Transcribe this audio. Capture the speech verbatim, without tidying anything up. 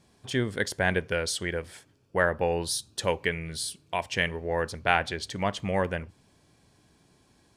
You've expanded the suite of wearables, tokens, off-chain rewards, and badges to much more than